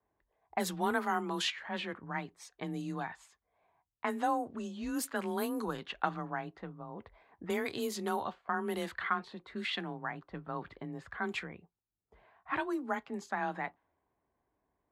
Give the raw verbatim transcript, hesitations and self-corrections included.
as one of our most treasured rights in the U S. And though we use the language of a right to vote, there is no affirmative constitutional right to vote in this country. How do we reconcile that